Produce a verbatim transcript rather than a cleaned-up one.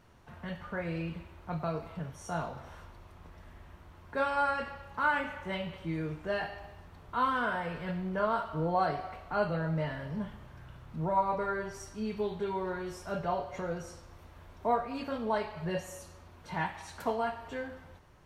and prayed about himself. God, I thank you that I am not like other men, robbers, evildoers, adulterers, or even like this tax collector.